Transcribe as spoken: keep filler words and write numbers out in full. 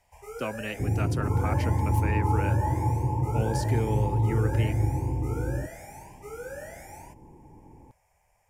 dominated with that sort of Patrick Lefevre old school European